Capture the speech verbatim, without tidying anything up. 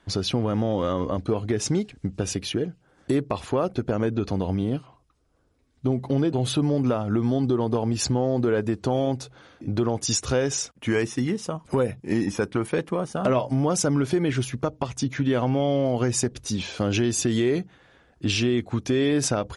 sensation vraiment un, un peu orgasmique, mais pas sexuelle, et parfois te permettre de t'endormir. Donc on est dans ce monde-là, le monde de l'endormissement, de la détente, de l'anti-stress. Tu as essayé ça ? Ouais. Et ça te le fait toi ça ? Alors moi ça me le fait, mais je suis pas particulièrement réceptif. Enfin, j'ai essayé, j'ai écouté, ça a pris